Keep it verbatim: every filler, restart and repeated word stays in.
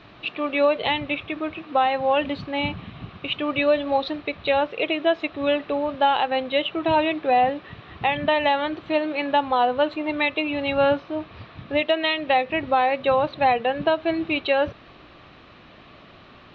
Studios and distributed by Walt Disney Studios Motion Pictures. It is the sequel to The Avengers twenty twelve and the eleventh film in the Marvel Cinematic Universe. Written and directed by Joss Whedon, the film features